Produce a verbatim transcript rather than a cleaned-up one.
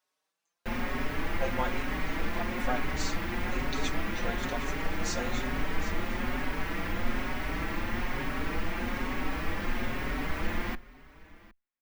They might even become friends. The Englishman closed off the conversation.